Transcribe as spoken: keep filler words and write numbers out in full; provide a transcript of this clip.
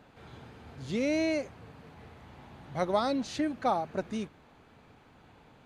ये भगवान शिव का प्रतीक